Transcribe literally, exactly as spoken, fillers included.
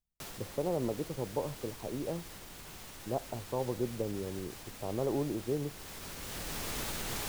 بس انا لما جيت اطبقها في الحقيقه، لا، صعبه جدا. يعني كنت عمال اقول ازاي مش